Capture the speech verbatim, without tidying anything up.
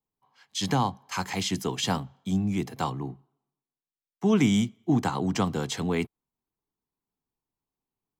直到他开始走上音乐的道路。玻璃误打误撞地成为